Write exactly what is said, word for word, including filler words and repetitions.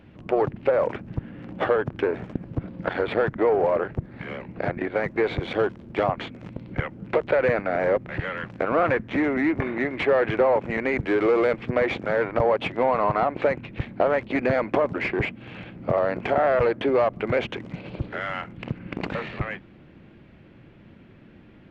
Fort felt hurt, uh, has hurt Goldwater. Yeah. And you think this has hurt Johnson. Yep. Put that in there, Hep. I got it. And run it. You you can you can charge it off. You need a little information there to know what you're going on. I'm think I think you damn publishers are entirely too optimistic. Uh, that's right.